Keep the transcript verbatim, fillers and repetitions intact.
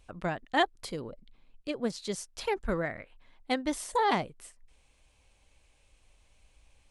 brought up to it. It was just temporary. And besides,